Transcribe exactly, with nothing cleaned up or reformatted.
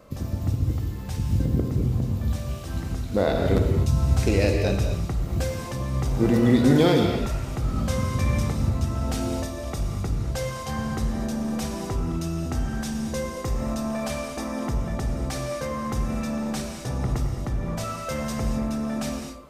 Baru kelihatan gurih-gurih-gurih.